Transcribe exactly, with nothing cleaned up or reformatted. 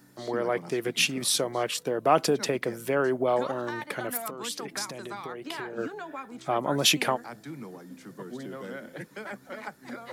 where like they've achieved so much. They're about to take a very well-earned kind of first extended break here, um, unless you count. I do know why you traversed it.